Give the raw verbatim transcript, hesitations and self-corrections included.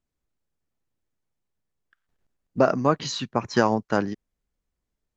Bah, moi qui suis parti à Antalya,